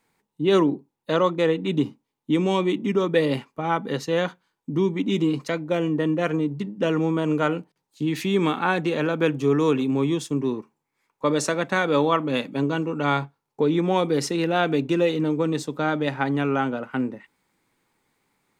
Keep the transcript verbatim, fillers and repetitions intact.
yeru e roggere ɗiɗi yimoɓe ɗiɗoɓe paap e cheikh duuɓi ɗiɗi caggal nden darni diɗɗal mumen ngal ciifima aadi e label jololi mo Youssou Ndour koɓe sagataɓe worɓe ɓe ganduɗa ko yimoɓe sehilaɓe gila ina goni sukaɓe ha ñallagal hande.